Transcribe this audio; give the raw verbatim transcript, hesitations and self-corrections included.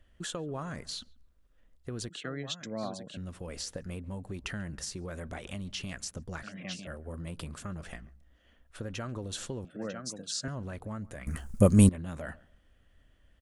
So wise. There was a curious drawl in the voice that made Mowgli turn to see whether by any chance the Black Panther were making fun of him. For the jungle is full of words that sound like one thing, but mean another.